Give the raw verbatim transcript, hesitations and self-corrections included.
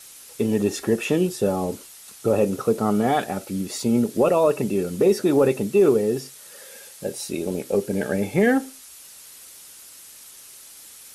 in the description, so go ahead and click on that after you've seen what all it can do. And basically what it can do is, let's see, let me open it right here.